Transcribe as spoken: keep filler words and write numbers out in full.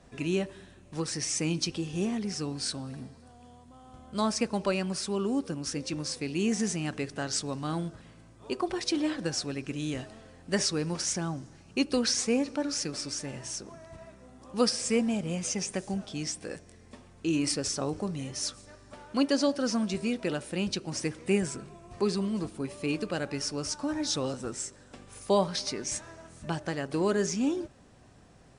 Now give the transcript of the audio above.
alegria, você sente que realizou o sonho. Nós que acompanhamos sua luta nos sentimos felizes em apertar sua mão e compartilhar da sua alegria, da sua emoção e torcer para o seu sucesso. Você merece esta conquista. E isso é só o começo. Muitas outras vão de vir pela frente com certeza, pois o mundo foi feito para pessoas corajosas, fortes, batalhadoras e em